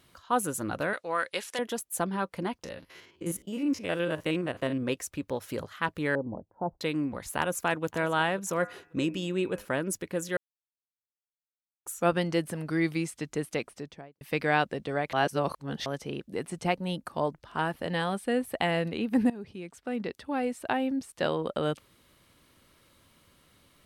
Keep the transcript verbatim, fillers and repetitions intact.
causes another, or if they're just somehow connected. Is eating together the thing that then makes people feel happier, more trusting, more satisfied with their lives? Or maybe you eat with friends because you're... Robin did some groovy statistics to try to figure out the direct causality. It's a technique called path analysis, and even though he explained it twice, I am still a little...